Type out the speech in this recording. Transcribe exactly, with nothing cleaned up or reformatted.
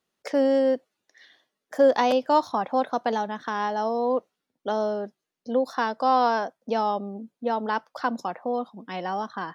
คือ คือไอซ์ก็ขอโทษเขาไปแล้วนะคะ แล้ว เอ่อ ลูกค้าก็ยอม ยอมรับคำขอโทษของไอซ์แล้วอะค่ะ